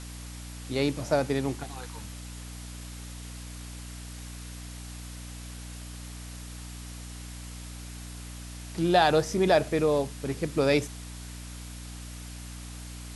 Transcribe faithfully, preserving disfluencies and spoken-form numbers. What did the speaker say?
Y ahí pasar a tener un cargo de compra. Claro, es similar, pero por ejemplo, de ahí